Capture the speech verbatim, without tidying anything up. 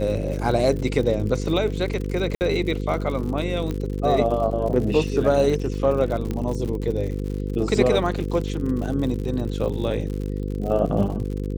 آه، على قد كده يعني، بس اللايف جاكيت كده كده ايه بيرفعك على الميه وانت بت- اه ايه اه اه بتبص مش بقى ايه تتفرج على المناظر وكده يعني، وكده كده بالظبط. معاك الكوتش مأمن الدنيا ان شاء الله يعني. اه اه